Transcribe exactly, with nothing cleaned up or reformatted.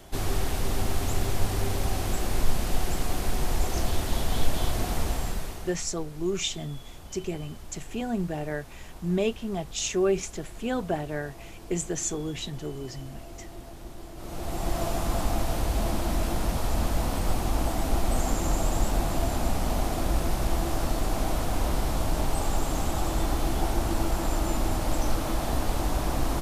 The solution to getting to feeling better, making a choice to feel better, is the solution to losing weight.